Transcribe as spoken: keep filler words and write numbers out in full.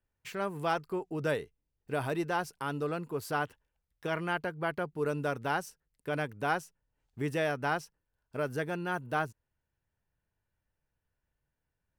वैष्णववादको उदय र हरिदास आन्दोलनको साथ कर्नाटकबाट पुरन्दरदास, कनकदास, विजयादास र जगन्नाथदास